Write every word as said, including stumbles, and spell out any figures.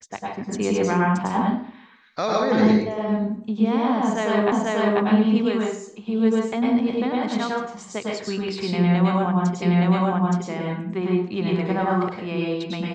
expectancy is around ten. Oh, really? And, um, yeah, so, so, I mean, he was, he was in, he'd been in the shelter for six weeks, you know, no one wanted him, no one wanted him, they, you know, they're going to look at the age, make